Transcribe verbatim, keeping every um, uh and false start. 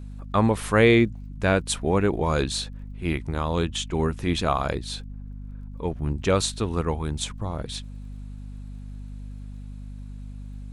I'm afraid that's what it was, he acknowledged. Dorothy's eyes opened just a little in surprise.